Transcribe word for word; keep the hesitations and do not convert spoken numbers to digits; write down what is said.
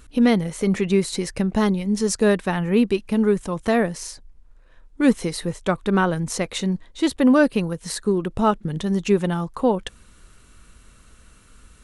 Jimenez introduced his companions as Gerd van Riebeek and Ruth Ortheris. Ruth is with Doctor Mullen's section. She's been working with the school department and the juvenile court.